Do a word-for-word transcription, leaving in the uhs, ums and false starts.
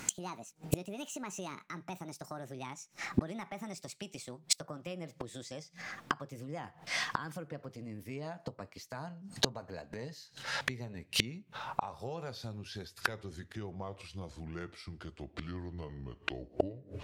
χιλιάδες. Διότι δεν έχει σημασία αν πέθανες στο χώρο δουλειάς. Μπορεί να πέθανες στο σπίτι σου, στο κοντέινερ που ζούσες, από τη δουλειά. Άνθρωποι από την Ινδία, το Πακιστάν, το Μπαγκλαντές πήγαν εκεί, αγόρασαν ουσιαστικά το δικαίωμά τους να δουλέψουν και το πλήρωναν με τόκο.